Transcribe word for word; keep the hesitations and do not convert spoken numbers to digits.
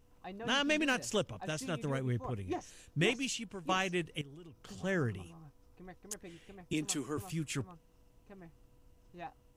I know. Nah, maybe not slip up. That's not the right way of putting it. Yes. Maybe yes. she provided yes. a little clarity come on, come on, come on. Come here, come here, Piggy. Come here. into come on, her come future. Come, come here. Yeah.